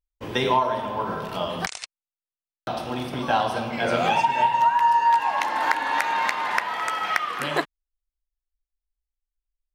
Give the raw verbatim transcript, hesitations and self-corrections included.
They are in order of twenty-three thousand as of yesterday.